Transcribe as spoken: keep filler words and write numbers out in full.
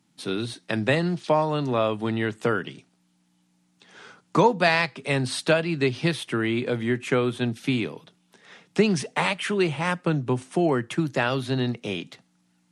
and then fall in love when you're thirty. Go back and study the history of your chosen field. Things actually happened before two thousand eight.